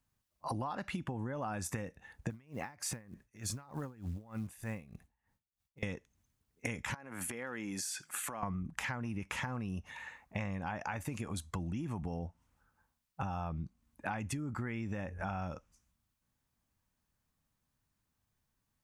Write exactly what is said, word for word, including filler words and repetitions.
a lot of people realize that the main accent is not really one thing. It it kind of varies from county to county, and I, I think it was believable. Um, I do agree that uh,